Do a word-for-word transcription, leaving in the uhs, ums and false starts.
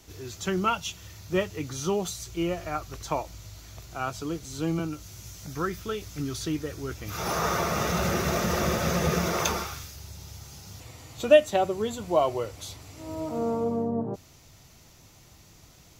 is too much, that exhausts air out the top. Uh, so let's zoom in briefly and you'll see that working. So that's how the reservoir works.